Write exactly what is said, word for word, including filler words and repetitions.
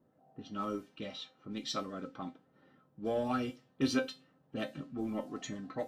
There's no gas from the accelerator pump. Why is it that it will not return properly?